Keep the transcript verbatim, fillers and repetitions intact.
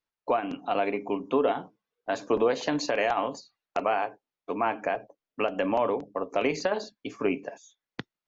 Quant a l'agricultura, es produeixen cereals, tabac, tomàquet, blat de moro, hortalisses i fruites.